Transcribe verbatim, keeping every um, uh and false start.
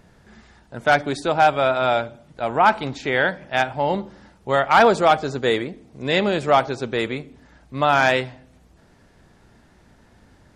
In fact, we still have a, a, a rocking chair at home where I was rocked as a baby. Naomi was rocked as a baby. My